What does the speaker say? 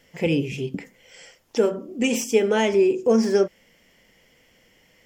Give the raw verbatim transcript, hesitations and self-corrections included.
krížik. To by ste mali ozdobiť